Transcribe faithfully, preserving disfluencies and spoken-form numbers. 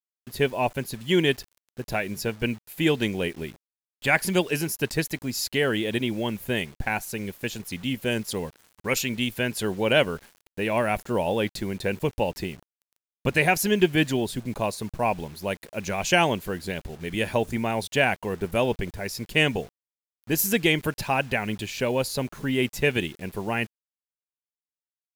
offensive unit the Titans have been fielding lately. Jacksonville isn't statistically scary at any one thing, passing efficiency defense or rushing defense or whatever. They are, after all, a two and ten football team. But they have some individuals who can cause some problems, like a Josh Allen, for example, maybe a healthy Myles Jack or a developing Tyson Campbell. This is a game for Todd Downing to show us some creativity and for Ryan